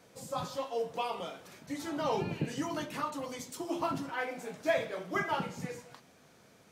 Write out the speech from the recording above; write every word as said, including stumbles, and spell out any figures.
Sasha Obama, did you know that you will encounter at least two hundred items a day that would not exist